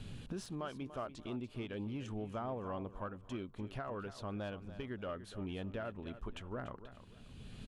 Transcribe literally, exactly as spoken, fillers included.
This might be thought to indicate unusual valor on the part of Duke and cowardice on that of the bigger dogs whom he undoubtedly put to rout.